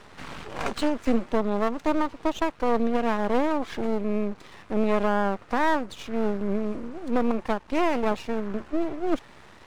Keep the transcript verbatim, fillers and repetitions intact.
Tinha sintomas, vou ter uma cochaca, mi era rău și mi era cald și mă mânca pielea și nu știu.